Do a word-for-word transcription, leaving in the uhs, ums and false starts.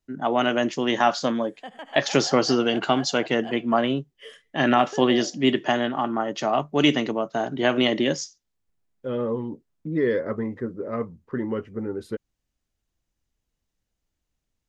I want to eventually have some like extra sources of income so I could make money and not fully just be dependent on my job. What do you think about that? Do you have any ideas? Um, yeah, I mean, because I've pretty much been in the same